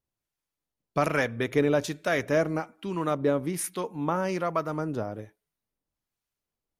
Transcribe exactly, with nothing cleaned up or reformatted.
Parrebbe che nella città eterna tu non abbia visto mai roba da mangiare.